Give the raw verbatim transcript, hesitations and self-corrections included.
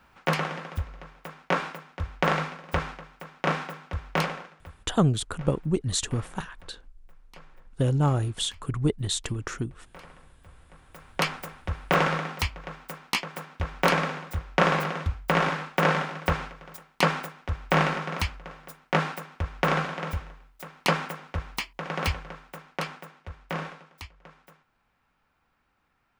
Tongues could but witness to a fact. Their lives could witness to a truth.